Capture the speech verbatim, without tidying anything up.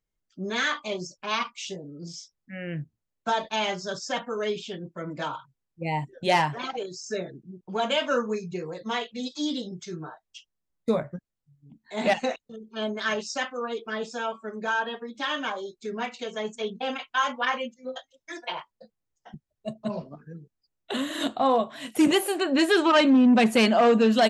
not as actions, mm. but as a separation from God. Yeah, yeah. That is sin. Whatever we do, it might be eating too much. Sure. And, yeah. and I separate myself from God every time I eat too much because I say, damn it, God, why did you let me do that? Oh, oh, see, this is the, this is what I mean by saying, oh, there's like